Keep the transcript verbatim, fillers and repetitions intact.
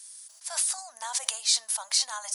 For full navigation functionality,